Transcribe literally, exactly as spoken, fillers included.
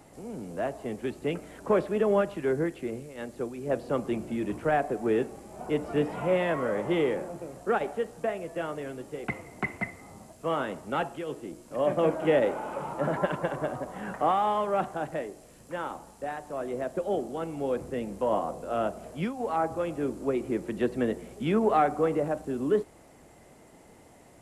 Hmm, that's interesting. Of course, we don't want you to hurt your hand, so we have something for you to trap it with. It's this hammer here. Right, just bang it down there on the table. Fine, not guilty. Okay. All right. Now, that's all you have to... Oh, one more thing, Bob. Uh, you are going to... Wait here for just a minute. You are going to have to listen...